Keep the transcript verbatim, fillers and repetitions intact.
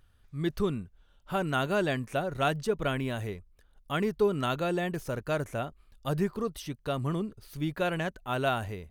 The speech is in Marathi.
मिथुन हा नागालँडचा राज्य प्राणी आहे आणि तो नागालँड सरकारचा अधिकृत शिक्का म्हणून स्वीकारण्यात आला आहे.